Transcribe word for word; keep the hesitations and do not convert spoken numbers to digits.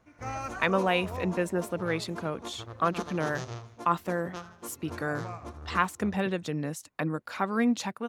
I'm a life and business liberation coach, entrepreneur, author, speaker, past competitive gymnast, and recovering checklist